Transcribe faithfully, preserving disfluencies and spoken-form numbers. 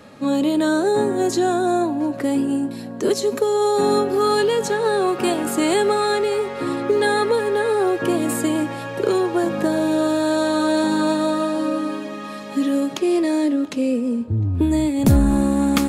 और ना जाऊं कहीं तुझको भूल जाऊं, कैसे माने ना मनाऊं कैसे तू बता। रुके ना रुके नैना